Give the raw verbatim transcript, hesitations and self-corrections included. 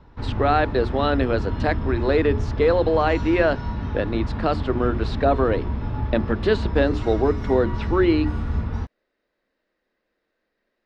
Described as one who has a tech-related scalable idea that needs customer discovery. And participants will work toward three